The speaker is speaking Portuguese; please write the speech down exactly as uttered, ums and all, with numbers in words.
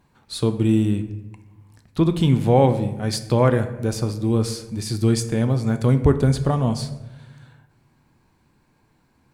sobre tudo que envolve a história dessas duas, desses dois temas, né, tão importantes para nós.